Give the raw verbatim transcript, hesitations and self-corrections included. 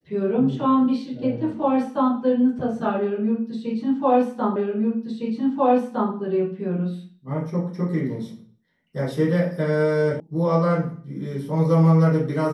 Yapıyorum. Şu an bir şirkette fuar standlarını tasarlıyorum yurt dışı için fuar standlıyorum yurt dışı için fuar standları yapıyoruz. Ha, çok çok ilginç. Ya şeyde e, bu alan e, son zamanlarda biraz